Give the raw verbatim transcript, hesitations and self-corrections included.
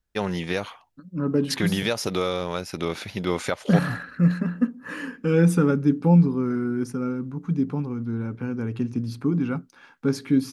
Et en hiver. Euh, bah, du Parce que coup, c- l'hiver, ça doit, ouais, ça doit, il doit faire froid. Euh, ça va dépendre, euh, ça va beaucoup dépendre de la période à laquelle tu es dispo déjà. Parce que